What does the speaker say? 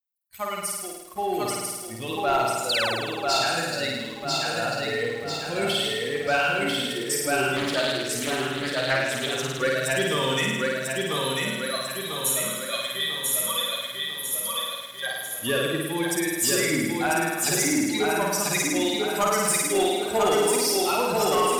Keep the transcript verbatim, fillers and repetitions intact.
current sport cause. It's all about, uh, all about challenging, challenging, push, push, about new challenges, new challenges, break the habit, break the habit, yeah, looking forward to it too. And I think from something called current sport cause. I would start